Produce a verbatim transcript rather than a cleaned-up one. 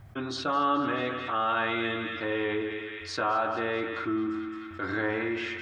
Samech Ayin Pei Tzadeh Kuf Reish